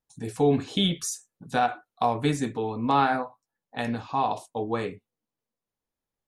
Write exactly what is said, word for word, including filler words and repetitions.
They form heaps that are visible a mile and a half away.